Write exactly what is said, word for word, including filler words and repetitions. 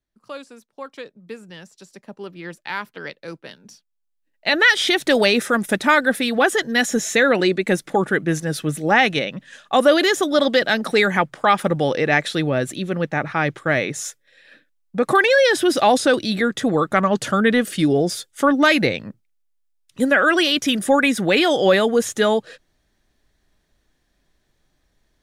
closed his portrait business just a couple of years after it opened. And that shift away from photography wasn't necessarily because portrait business was lagging, although it is a little bit unclear how profitable it actually was, even with that high price. But Cornelius was also eager to work on alternative fuels for lighting. In the early eighteen forties, whale oil was still